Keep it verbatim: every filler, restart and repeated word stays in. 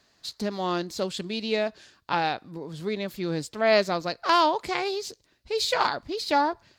him on social media. I was reading a few of his threads. I was like, oh, okay, he's he's sharp. He's sharp.